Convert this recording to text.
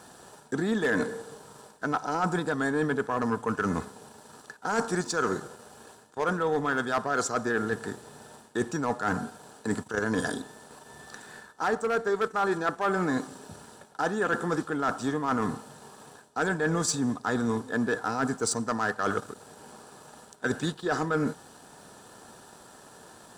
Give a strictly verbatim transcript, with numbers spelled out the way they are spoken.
Relearn എന്ന ആധുനിക management പാഠം ഉൾക്കൊണ്ടിരുന്നു. ആ തിരിച്ചറിവ് പുറം ലോകവുമായുള്ള വ്യാപാര സാധ്യതകളിലേക്ക് എത്തി നോക്കാൻ എനിക്ക് പ്രേരണയായി. ആയിരത്തി തൊള്ളായിരത്തി എഴുപത്തിനാലിൽ നേപ്പാളിൽ നിന്ന് അരി ഇറക്കുമതിക്കുള്ള തീരുമാനവും അതിന് എൻ ഒ സിയും ആയിരുന്നു എൻ്റെ ആദ്യത്തെ സ്വന്തമായ കാൽവെപ്പ്. അത് പി കെ അഹമ്മദ്